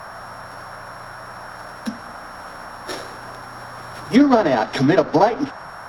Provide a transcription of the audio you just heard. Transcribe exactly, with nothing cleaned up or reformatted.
You run out, commit a blatant